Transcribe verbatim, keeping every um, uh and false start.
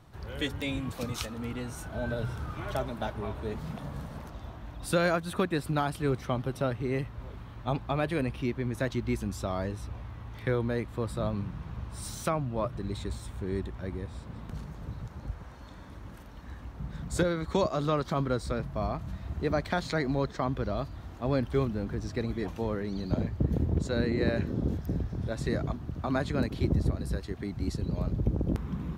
fifteen, twenty centimeters. I want to chuck them back real quick. So I've just caught this nice little trumpeter here. I'm, I'm actually going to keep him. It's actually a decent size. He'll make for some somewhat delicious food, I guess. So we've caught a lot of trumpeters so far. If I catch like more trumpeter, I won't film them because it's getting a bit boring, you know. So yeah, that's it. I'm, I'm actually going to keep this one. It's actually a pretty decent one.